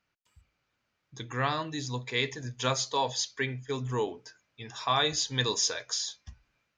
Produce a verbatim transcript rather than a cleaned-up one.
The ground is located just off Springfield Road, in Hayes, Middlesex.